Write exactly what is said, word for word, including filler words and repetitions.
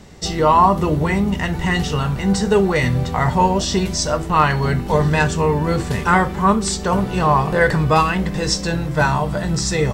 Yaw the wing and pendulum into the wind are whole sheets of plywood or metal roofing. Our pumps don't yaw, they're combined piston, valve, and seal.